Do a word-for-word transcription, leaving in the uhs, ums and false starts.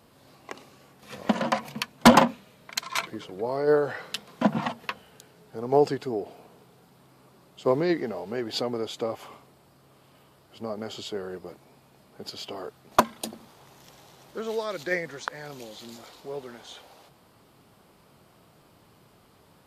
piece of wire, and a multi-tool. So maybe, you know, maybe some of this stuff is not necessary, but it's a start. There's a lot of dangerous animals in the wilderness.